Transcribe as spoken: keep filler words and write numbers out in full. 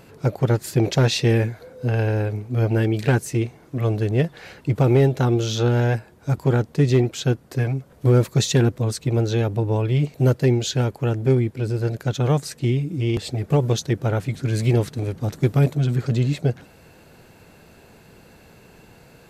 Akurat w tym czasie e, byłem na emigracji w Londynie i pamiętam, że akurat tydzień przed tym byłem w kościele polskim Andrzeja Boboli. Na tej mszy akurat był i prezydent Kaczorowski i właśnie proboszcz tej parafii, który zginął w tym wypadku. I pamiętam, że wychodziliśmy